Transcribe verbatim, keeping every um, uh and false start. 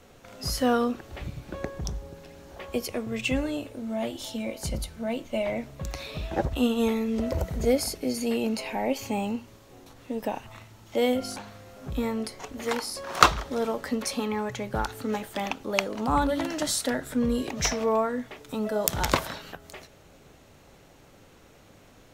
So it's originally right here. It sits right there. And this is the entire thing. We've got this and this little container, which I got from my friend Leilani. We're gonna just start from the drawer and go up.